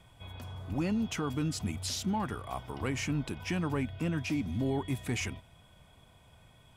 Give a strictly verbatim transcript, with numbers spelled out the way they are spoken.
Wind turbines need smarter operation to generate energy more efficient.